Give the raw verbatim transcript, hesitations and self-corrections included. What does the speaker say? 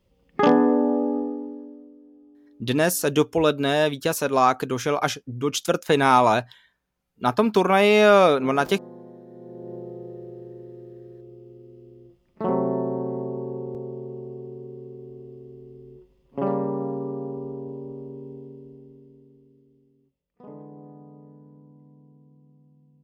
Dnes dopoledne Vítěz Sedlák došel až do čtvrtfinále. Na tom turnaji, no na těch